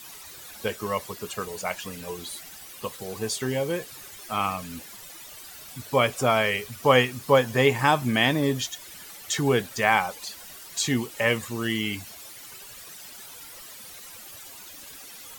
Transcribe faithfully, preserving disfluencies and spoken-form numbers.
that grew up with the Turtles actually knows the full history of it. Um, but I, but but they have managed to adapt to every